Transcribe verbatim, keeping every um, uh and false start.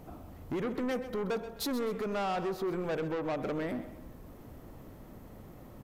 ഇരുട്ടിനെ തുടച്ചു നീക്കുന്ന ആദ്യ സൂര്യൻ വരുമ്പോൾ മാത്രമേ